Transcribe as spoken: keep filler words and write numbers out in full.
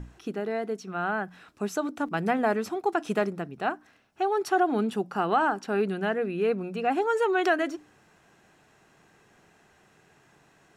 기다려야 되지만 벌써부터 만날 날을 손꼽아 기다린답니다. 행운처럼 온 조카와 저희 누나를 위해 뭉디가 행운 선물 전해주...